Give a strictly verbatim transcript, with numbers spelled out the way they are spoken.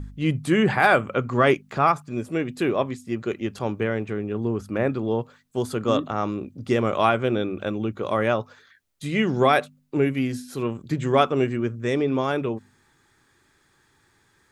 you do have a great cast in this movie too. Obviously, you've got your Tom Berenger and your Louis Mandylor. You've also got mm-hmm. um, Guillermo Ivan and, and Luca Oriel. Do you write movies sort of, did you write the movie with them in mind, or?